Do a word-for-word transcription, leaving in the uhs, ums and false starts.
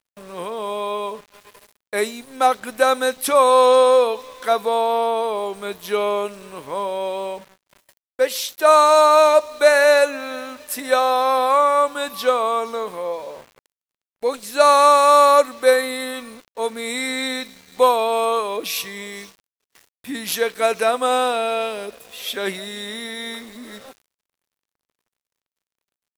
ای مقدم تو قوام جان ها، بشتاب التیام جان ها، بگذار به این امید باشی پیش قدمت شهید.